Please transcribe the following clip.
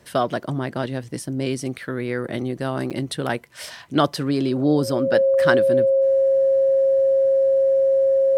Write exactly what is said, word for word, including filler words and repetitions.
felt like, oh my God, you have this amazing career and you're going into like, not really war zone, but kind of in a